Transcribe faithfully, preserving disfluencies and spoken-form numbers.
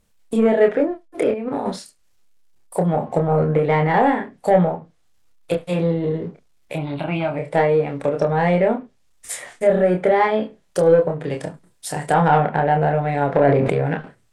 Y de repente vemos como, como de la nada, como el, en el río que está ahí en Puerto Madero, se retrae todo completo. O sea, estamos hab- hablando de algo medio apocalíptico, ¿no?